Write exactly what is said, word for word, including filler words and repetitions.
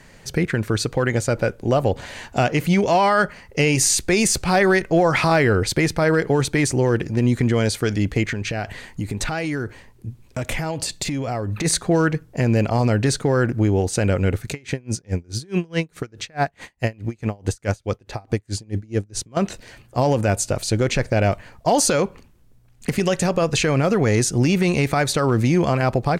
patron for supporting us at that level. Uh, if you are a space pirate or higher, space pirate or space lord, then you can join us for the patron chat. You can tie your account to our Discord, and then on our Discord we will send out notifications and the Zoom link for the chat, and we can all discuss what the topic is going to be of this month, all of that stuff. So go check that out. Also, if you'd like to help out the show in other ways, leaving a five-star review on Apple Podcasts